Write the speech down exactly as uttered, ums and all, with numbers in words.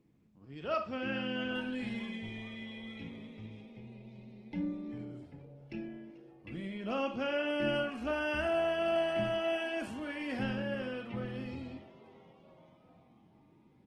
Wait up and leave. Wait up and fly if we had wings.